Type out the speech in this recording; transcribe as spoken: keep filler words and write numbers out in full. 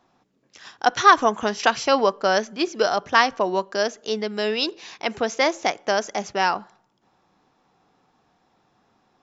Apart from construction workers this will apply for workers in the marine and process sectors as well